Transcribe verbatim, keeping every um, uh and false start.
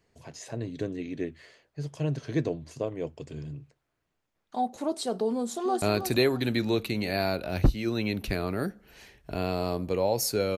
같이 사는 이런 얘기를 해석하는데 그게 너무 부담이었거든. 어, 그렇지. 야, 너는 스물 Uh, today we're going to be looking at a healing encounter, um, but also